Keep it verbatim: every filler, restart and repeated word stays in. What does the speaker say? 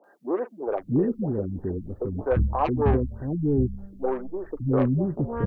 You're listening to that. You're listening to that. I will, I will, will use the